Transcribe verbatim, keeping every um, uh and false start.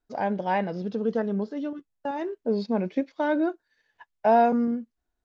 aus allem dreien. Also Mitte Britannien muss nicht unbedingt sein. Das ist mal eine Typfrage. Ähm,